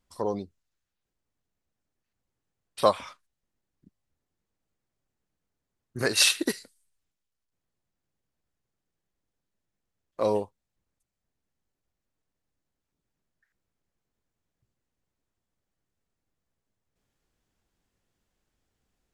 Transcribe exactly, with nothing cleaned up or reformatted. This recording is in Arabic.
فخراني. صح. ماشي. اه.